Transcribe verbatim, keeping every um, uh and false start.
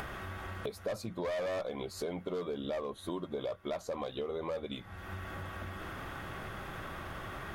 Está situada en el centro del lado sur de la Plaza Mayor de Madrid.